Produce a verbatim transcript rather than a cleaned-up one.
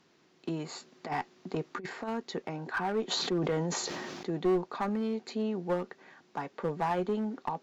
is that they prefer to encourage students to do community work by providing opportunities